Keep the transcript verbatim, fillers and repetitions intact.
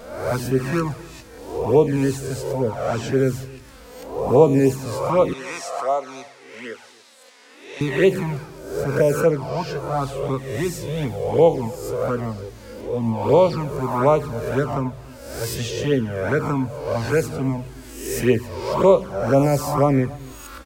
осветил водное естество, а через водное естество есть тварный мир. И этим Святая Церковь учит нас, что весь мир Богом сотворен. Он должен пребывать вот в этом освящении, в этом божественном свете. Что для нас с вами